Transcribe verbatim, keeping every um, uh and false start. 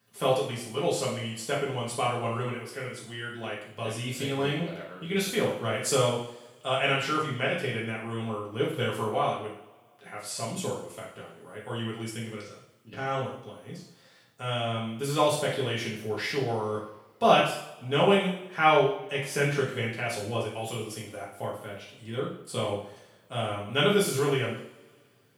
felt at least a little something, you'd step in one spot or one room and it was kind of this weird, like, buzzy feeling. You can just feel it, right? So, uh, and I'm sure if you meditated in that room or lived there for a while, it would have some sort of effect on you, right? Or you would at least think of it as a town or a place. Um, this is all speculation for sure, but knowing how eccentric Van Tassel was, it also doesn't seem that far-fetched either. So um, none of this is really a